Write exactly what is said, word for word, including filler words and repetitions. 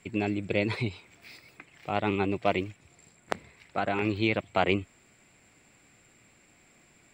na libre na eh. Parang ano pa rin, parang ang hirap pa rin.